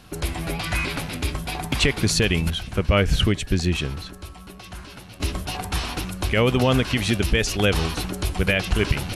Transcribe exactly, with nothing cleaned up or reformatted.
Check the settings for both switch positions. Go with the one that gives you the best levels without clipping.